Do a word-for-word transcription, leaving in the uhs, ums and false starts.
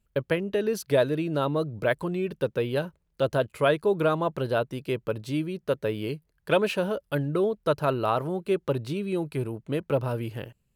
एपेंटेलिस gallery नामक braconid ततैइया तथा Trichogramma प्रजाति के परजीवी ततैइए क्रमशः अण्डों तथा लार्वों के परजीवियों के रूप में प्रभावी हैं।